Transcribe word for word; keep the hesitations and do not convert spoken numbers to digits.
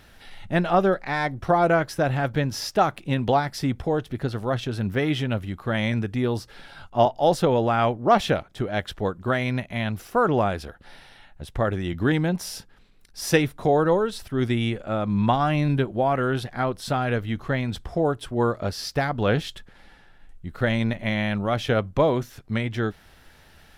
And other ag products that have been stuck in Black Sea ports because of Russia's invasion of Ukraine. The deals uh, also allow Russia to export grain and fertilizer. As part of the agreements, safe corridors through the uh, mined waters outside of Ukraine's ports were established. Ukraine and Russia, both major